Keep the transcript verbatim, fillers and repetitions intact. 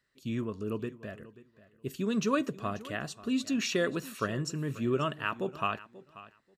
you a little bit better. If you enjoyed the podcast, please do share it with friends and review it on Apple Podcasts.